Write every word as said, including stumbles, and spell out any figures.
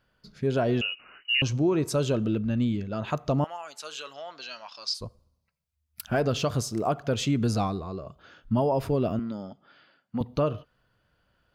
في يرجع يجي مجبور يتسجل باللبنانية لأن حتى ما معه يتسجل هون بجامعة خاصة. هيدا الشخص الأكتر شيء بزعل على موقفه لأنه مضطر.